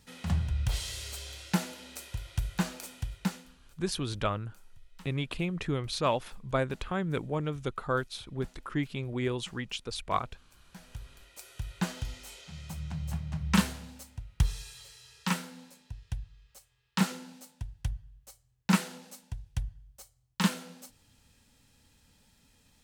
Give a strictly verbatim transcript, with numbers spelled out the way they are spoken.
This was done, and he came to himself by the time that one of the carts with the creaking wheels reached the spot.